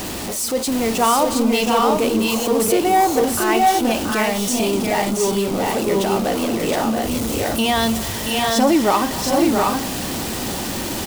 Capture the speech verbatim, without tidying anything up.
switching your job may be able to get you closer there, but I can't guarantee that you will be able to quit your job by the end of the year. And Shelly rock, Shelly rock.